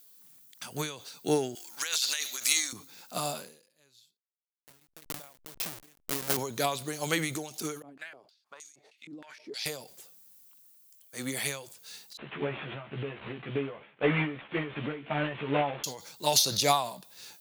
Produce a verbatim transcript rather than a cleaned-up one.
will will resonate with you uh, as you think about what you know where God's bringing, or maybe you're going through it right now. Maybe you lost your health. Maybe your health situation is not the best it could be, or maybe you experienced a great financial loss or lost a job.